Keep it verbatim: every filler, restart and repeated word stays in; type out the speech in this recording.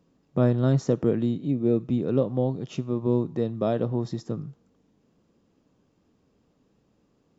by line separately it will be a lot more achievable than by the whole system